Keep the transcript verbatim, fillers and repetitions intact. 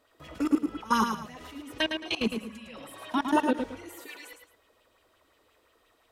Wow, that food is amazing deals.